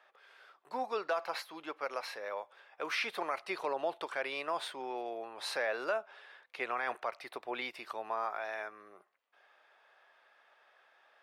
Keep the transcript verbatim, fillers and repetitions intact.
Google Data Studio per la S E O. È uscito un articolo molto carino su S E L, che non è un partito politico ma è...